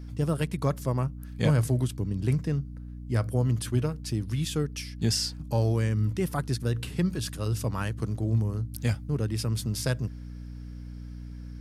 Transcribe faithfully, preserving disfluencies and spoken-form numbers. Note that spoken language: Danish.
Det har været rigtig godt for mig. Ja. Nu har jeg fokus på min LinkedIn. Jeg bruger min Twitter til research. Yes. Og øhm, det har faktisk været et kæmpe skred for mig på den gode måde. Ja. Nu er der ligesom sådan sat en